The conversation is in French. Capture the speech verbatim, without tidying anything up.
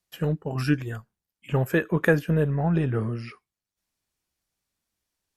Pour Julien, il en fait occasionnellement l'éloge.